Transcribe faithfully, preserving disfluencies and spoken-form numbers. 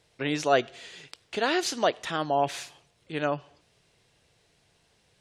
And he's like, could I have some like time off, you know?